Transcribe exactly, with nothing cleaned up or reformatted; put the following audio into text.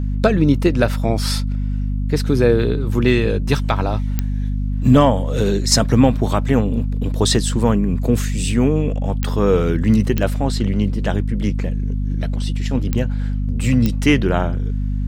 pas l'unité de la France. Qu'est-ce que vous avez, voulez dire par là ? Non, euh, simplement pour rappeler, on, on procède souvent à une confusion entre l'unité de la France et l'unité de la République. La, la Constitution dit bien d'unité de la